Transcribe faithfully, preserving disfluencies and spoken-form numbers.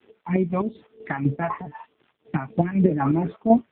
hay dos cantatas, San Juan de Damasco